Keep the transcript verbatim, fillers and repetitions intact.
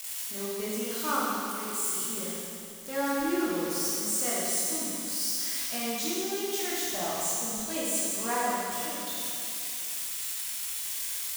No busy hum greets the ear. There are bugles instead of spindles, and jingling church bells in place of rattled